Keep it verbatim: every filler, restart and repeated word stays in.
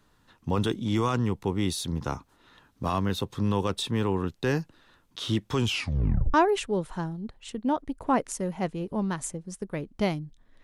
먼저 이완요법이 있습니다. 마음에서 분노가 치밀어 오를 때 깊은 숨. Irish Wolfhound should not be quite so heavy or massive as the Great Dane.